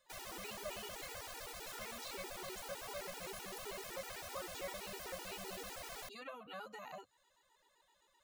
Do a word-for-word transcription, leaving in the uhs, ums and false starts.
friendship is the part of business or journey or any. You don't know that.